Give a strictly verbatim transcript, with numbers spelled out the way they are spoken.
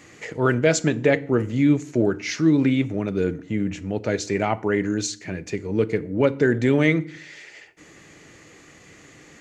or investment deck review for Trulieve, one of the huge multi-state operators. Kind of take a look at what they're doing.